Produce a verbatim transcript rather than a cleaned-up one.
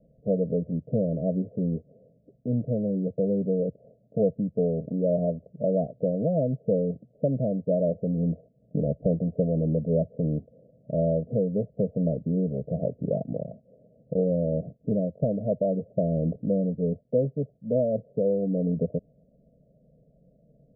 sort of as we can. Obviously, internally with the label, it's four people, we all have a lot going on, so sometimes that also means, you know, pointing someone in the direction of, hey, this person might be able to help you out more. Or, you know, trying to help artists find managers. There's just, there are so many different